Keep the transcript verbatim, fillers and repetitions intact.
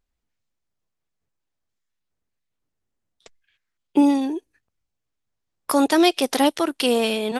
Mm, Contame qué trae porque